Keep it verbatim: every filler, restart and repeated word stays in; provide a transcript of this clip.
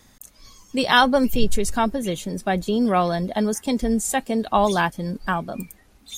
The album features compositions by Gene Roland and was Kenton's second all-Latin album.